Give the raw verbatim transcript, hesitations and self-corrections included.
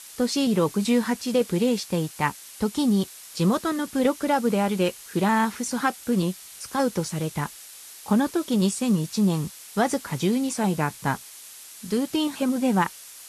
と シーろくじゅうはち でプレーしていた時に地元のプロクラブであるデ・フラーフスハップにスカウトされた。この時にせんいちねん、わずかじゅうにさいだった。ドゥーティンヘムでは